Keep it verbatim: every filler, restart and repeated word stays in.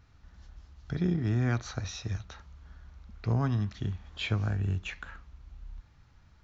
привет сосед тоненький человечек